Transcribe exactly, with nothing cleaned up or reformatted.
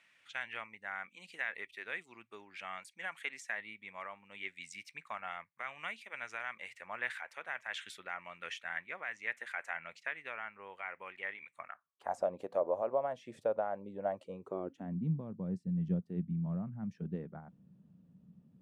انجام میدم اینی که در ابتدای ورود به اورژانس میرم خیلی سریع بیمارامون رو یه ویزیت میکنم و اونایی که به نظرم احتمال خطا در تشخیص و درمان داشتن یا وضعیت خطرناکتری دارن رو غربالگری میکنم. کسانی که تا به حال با من شیفت دادن میدونن که این کار چندین بار باعث نجات بیماران هم شده و